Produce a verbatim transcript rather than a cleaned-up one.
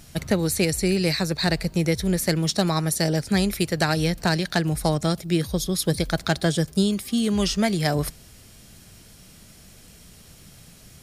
المكتب السياسي لحزب حركة نداء تونس المجتمع مساء الاثنين في تداعيات تعليق المفاوضات بخصوص وثيقة قرطاج اثنين في مجملها وفق